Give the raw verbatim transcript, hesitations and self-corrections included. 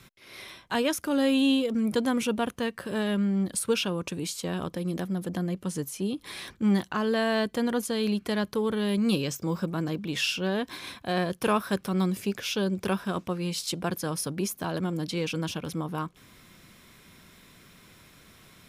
A ja z kolei dodam, że Bartek um, słyszał oczywiście o tej niedawno wydanej pozycji, ale ten rodzaj literatury nie jest mu chyba najbliższy. E, trochę to non-fiction, trochę opowieść bardzo osobista, ale mam nadzieję, że nasza rozmowa